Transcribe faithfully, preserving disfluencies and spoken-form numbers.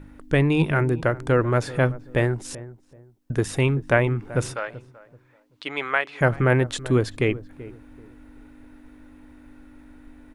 Penny and the doctor must have been at the same time as I. Jimmy might have managed to escape.